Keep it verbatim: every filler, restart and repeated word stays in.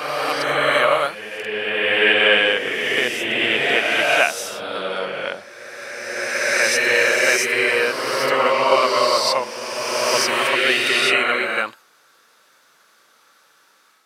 Ja. I klass. Bäst i stora målbolag som har sina fabriker i Kina och Indien.